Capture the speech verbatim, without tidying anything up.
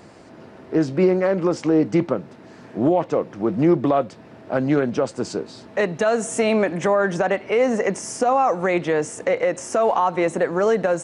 is being endlessly deepened, watered with new blood and new injustices. It does seem, George, that it is, it's so outrageous, it's so obvious that it really does